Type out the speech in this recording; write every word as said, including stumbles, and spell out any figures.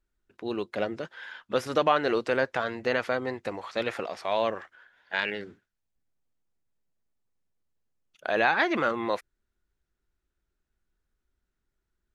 البول والكلام ده. بس طبعا الاوتيلات عندنا فاهم انت مختلف الاسعار يعني. لا عادي، ما ما-